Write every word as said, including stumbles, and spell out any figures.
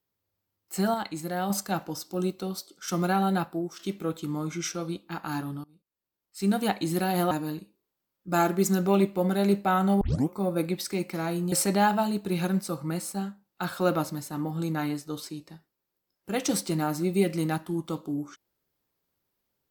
Celá izraelská pospolitosť šomrala na púšti proti Mojžišovi a Áronovi. Synovia Izraela veli: Bár by sme boli pomreli Pánovou rukou v egyptskej krajine, sedávali pri hrncoch mesa a chleba sme sa mohli najesť do síta. Prečo ste nás vyviedli na túto púšť?